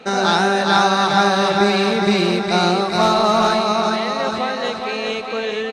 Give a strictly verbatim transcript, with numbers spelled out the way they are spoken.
على حبيبك